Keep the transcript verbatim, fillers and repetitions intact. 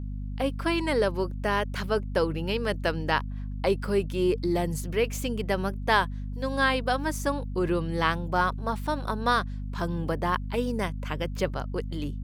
ꯑꯩꯈꯣꯏꯅ ꯂꯧꯕꯨꯛꯇ ꯊꯕꯛ ꯇꯧꯔꯤꯉꯩ ꯃꯇꯝꯗ ꯑꯩꯈꯣꯏꯒꯤ ꯂꯟꯆ ꯕ꯭ꯔꯦꯛꯁꯤꯡꯒꯤꯗꯃꯛꯇ ꯅꯨꯡꯉꯥꯏꯕ ꯑꯃꯁꯨꯡ ꯎꯔꯨꯝ ꯂꯥꯡꯕ ꯃꯐꯝ ꯑꯃ ꯐꯪꯕꯗ ꯑꯩꯅ ꯊꯥꯒꯠꯆꯕ ꯎꯠꯂꯤ꯫